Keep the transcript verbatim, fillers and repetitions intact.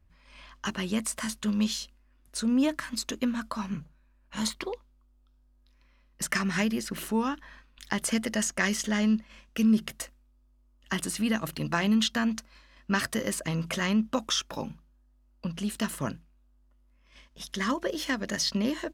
Aber jetzt hast du mich. Zu mir kannst du immer kommen. Hörst du?« Es kam Heidi so vor, als hätte das Geißlein genickt. Als es wieder auf den Beinen stand, machte es einen kleinen Bocksprung und lief davon. »Ich glaube, ich habe das Schneehöppli